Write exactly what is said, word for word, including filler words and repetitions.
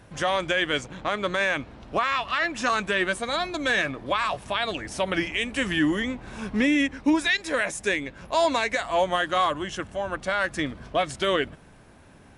John Davis, I'm the man. Wow, I'm John Davis and I'm the man. Wow, finally somebody interviewing me who's interesting. Oh my god, oh my god, we should form a tag team. Let's do it.